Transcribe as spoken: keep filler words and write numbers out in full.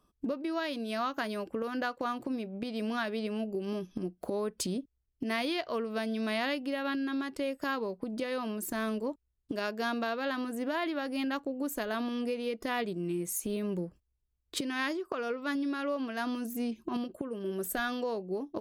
Bobi Wine yawakanya okulonda kwa nkumi bbiri mu abiri mu gumu mu kkooti, naye oluvannyuma yalagira bannamateeka abo okuggyayo omusango ng'agamba abalamuzi baali bagenda kugusala mu ngeri etaali nneesimbu. Kino yakikola oluvannyuma lw'omulamuzi omukulu mu musango ogwo